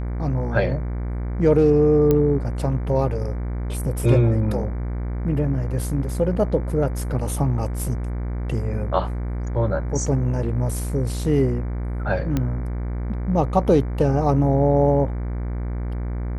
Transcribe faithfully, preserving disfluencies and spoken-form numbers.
あはい。の、夜がちゃんとある季節うーでないとん。見れないですんで、それだとくがつからさんがつっていうあ、そうなんでことすね。になりますし、はい。うん。まあ、かといって、あの